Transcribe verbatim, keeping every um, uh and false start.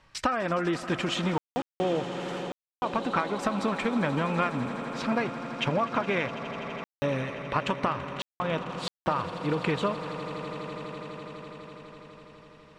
스타 애널리스트 출신이고 아파트 가격 상승을 최근 몇 년간 상당히 정확하게 받쳤다, 정황했다 이렇게 해서